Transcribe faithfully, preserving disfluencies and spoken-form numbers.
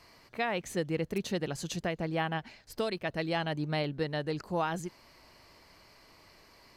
Caix, direttrice della Società Italiana Storica Italiana di Melbourne del Coasi.